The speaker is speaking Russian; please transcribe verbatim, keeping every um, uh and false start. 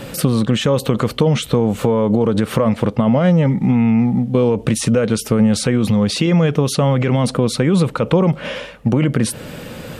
заключалась только в том, что в городе Франкфурт на Майне было председательствование союзного сейма этого самого Германского союза, в котором были представлены